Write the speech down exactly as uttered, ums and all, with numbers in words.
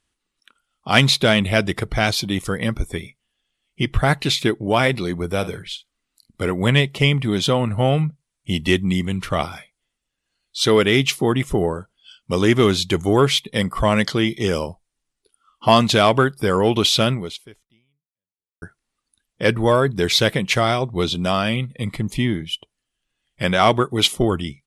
Einstein had the capacity for empathy. He practiced it widely with others, but when it came to his own home, he didn't even try. So at age forty-four, Maliva was divorced and chronically ill. Hans Albert, their oldest son, was fifteen. Edward, their second child, was nine and confused. And Albert was forty,